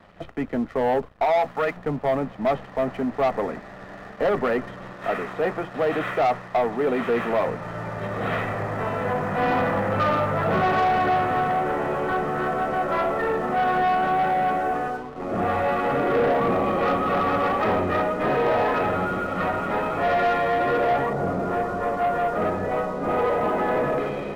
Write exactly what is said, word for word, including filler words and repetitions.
must be controlled. All brake components must function properly. Air brakes are the safest way to stop a really big load.